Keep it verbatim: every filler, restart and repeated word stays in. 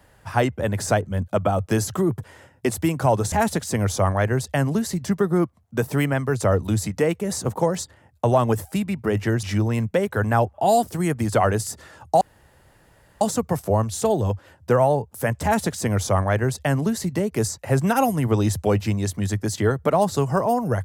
hype and excitement about this group. It's being called a fantastic singer-songwriters, and Lucy Supergroup, the three members are Lucy Dacus, of course, along with Phoebe Bridgers, Julian Baker. Now, all three of these artists all also perform solo. They're all fantastic singer-songwriters, and Lucy Dacus has not only released Boy Genius music this year, but also her own record.